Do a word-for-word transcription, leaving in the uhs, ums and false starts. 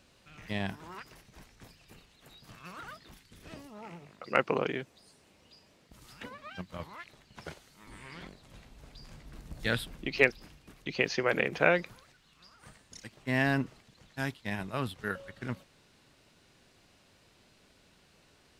Yeah. I'm right below you. Jump up. Okay. Yes. You can't. You can't see my name tag. I can. I can. That was weird. I couldn't.